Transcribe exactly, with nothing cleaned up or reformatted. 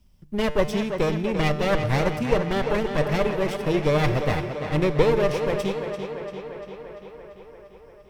ને પછી તેમની માતા ભારતી અમ્મા પણ પથારીવશ થઈ ગયા હતા અને બે વર્ષ પછી